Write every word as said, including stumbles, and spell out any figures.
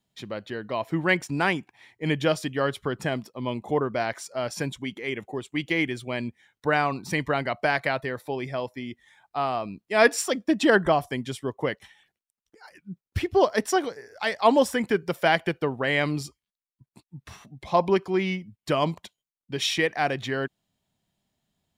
about Jared Goff, who ranks ninth in adjusted yards per attempt among quarterbacks uh, since week eight. Of course, week eight is when Brown, Saint Brown got back out there fully healthy. Um, yeah, it's like the Jared Goff thing, just real quick. People, it's like, I almost think that the fact that the Rams p- publicly dumped the shit out of Jared